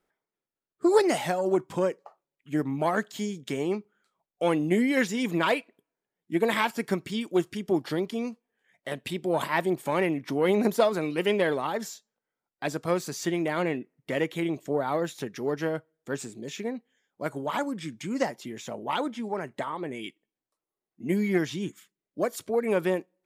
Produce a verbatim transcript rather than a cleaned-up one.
Who in the hell would put your marquee game on New Year's Eve night? You're going to have to compete with people drinking and people having fun and enjoying themselves and living their lives, as opposed to sitting down and dedicating four hours to Georgia versus Michigan. Like, why would you do that to yourself? Why would you want to dominate New Year's Eve? What sporting event